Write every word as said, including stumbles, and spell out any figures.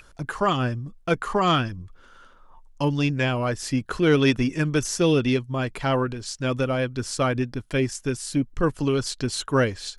A crime, a crime. Only now I see clearly the imbecility of my cowardice, now that I have decided to face this superfluous disgrace.